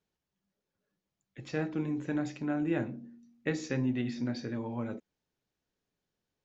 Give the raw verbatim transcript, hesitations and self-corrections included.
Etxeratu nintzen azken aldian, ez zen nire izenaz ere gogoratzen.